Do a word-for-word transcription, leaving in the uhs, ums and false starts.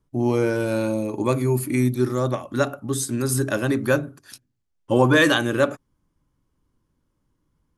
و... وباجي وفي ايدي الرضع، لا بص منزل اغاني بجد. هو بعيد عن الراب.